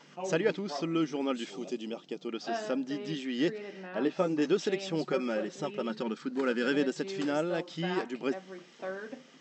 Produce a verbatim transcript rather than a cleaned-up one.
Salut à tous, le journal du foot et du mercato de ce samedi dix juillet. Les fans des deux sélections comme les simples amateurs de football avaient rêvé de cette finale qui, du Brésil...